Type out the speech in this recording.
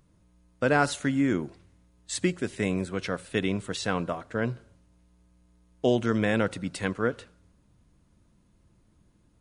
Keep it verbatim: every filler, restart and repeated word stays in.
But as for you, speak the things which are fitting for sound doctrine. Older men are to be temperate,